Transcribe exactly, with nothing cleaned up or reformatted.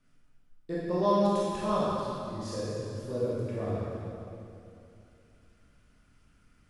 "It belongs to Thomas," he said, and fled up the drive.